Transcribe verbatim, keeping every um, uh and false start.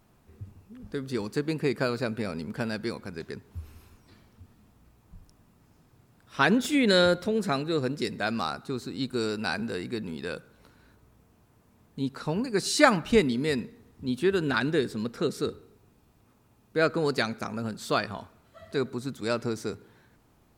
对不起，我这边可以看到相片哦，你们看那边，我看这边。韩剧呢，通常就很简单嘛，就是一个男的，一个女的。你从那个相片里面，你觉得男的有什么特色？不要跟我讲长得很帅哈，这个不是主要特色。